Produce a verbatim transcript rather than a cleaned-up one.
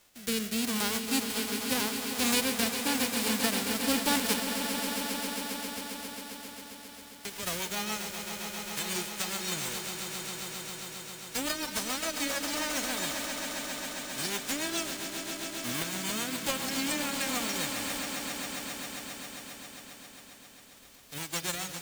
Dendi मां की क्या कि मेरे दफ्तर के अंदर आना कोई बात ऊपर होगा हिंदुस्तान में पूरा भारत यजमान है, लेकिन मेहमान तो दिल्ली आने वाले हैं। उनको जरा